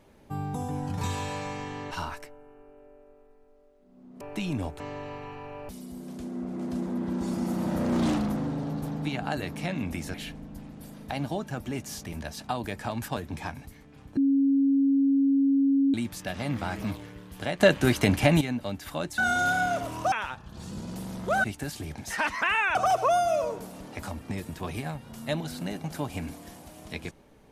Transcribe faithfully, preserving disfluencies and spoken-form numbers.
Park. Dino. Wir alle kennen diese Sch Ein roter Blitz, dem das Auge kaum folgen kann. Liebster Rennwagen brettert durch den Canyon und freut sich des Lebens. Er kommt nirgendwo her, er muss nirgendwo hin. Er gibt